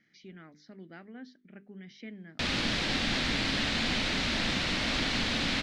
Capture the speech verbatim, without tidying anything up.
saludables, reconeixent-ne